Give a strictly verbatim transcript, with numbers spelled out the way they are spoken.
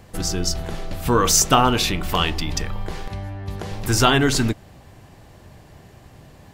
This for astonishing fine detail. Designers in the